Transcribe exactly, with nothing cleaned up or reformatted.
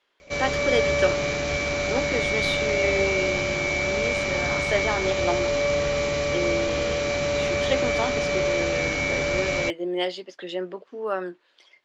Pas trop d'habitants. Donc heu, je me suis mise, heu, installée en Irlande et je suis très contente parce que je bah, déjà j'avais déménagé parce que j'aime beaucoup, hem,